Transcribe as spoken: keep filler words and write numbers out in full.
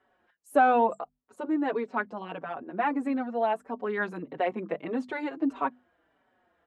So, something that we've talked a lot about in the magazine over the last couple of years, and I think the industry has been talking